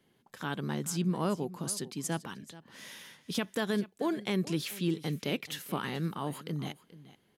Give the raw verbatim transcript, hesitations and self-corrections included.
Gerade mal sieben Euro kostet dieser Band. Ich habe darin unendlich viel entdeckt, vor allem auch in der